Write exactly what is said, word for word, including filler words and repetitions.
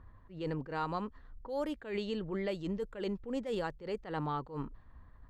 எனும் கிராமம் கோரிக்கழியில் உள்ள இந்துக்களின் புனித யாத்திரை தலமாகும்.